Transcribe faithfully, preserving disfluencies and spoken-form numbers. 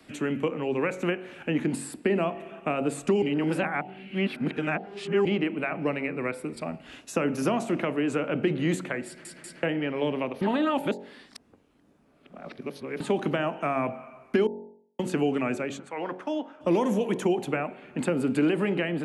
input and all the rest of it, and you can spin up uh, the story in your app, and that read it without running it the rest of the time. So disaster recovery is a, a big use case, gaming and a lot of other things. Talk about uh, building responsive organizations. So I want to pull a lot of what we talked about in terms of delivering games